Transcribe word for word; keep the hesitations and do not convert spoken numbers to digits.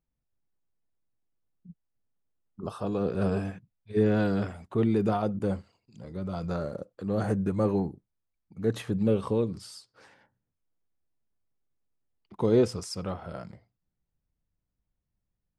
لا خلاص. آه، يا كل ده عدى يا جدع، ده الواحد دماغه ما جاتش في دماغي خالص. كويسة الصراحة يعني.